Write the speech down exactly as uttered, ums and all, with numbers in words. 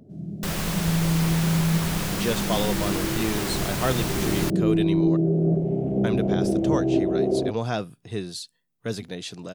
Just follow up on reviews. I hardly contribute code anymore. Time to pass the torch, he writes, and we'll have his resignation letter.